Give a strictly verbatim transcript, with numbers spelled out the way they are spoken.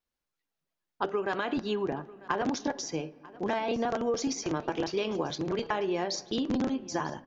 El programari lliure ha demostrat ser una eina valuosíssima per les llengües minoritàries i minoritzades.